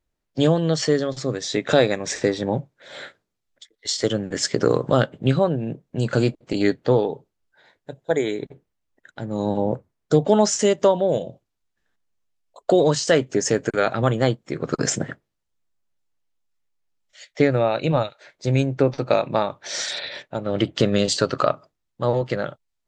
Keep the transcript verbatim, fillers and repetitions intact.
日本の政治もそうですし、海外の政治もしてるんですけど、まあ、日本に限って言うと、やっぱり、あの、どこの政党も、ここを押したいっていう政党があまりないっていうことですね。っていうのは、今、自民党とか、まあ、あの、立憲民主党とか、まあ、大きな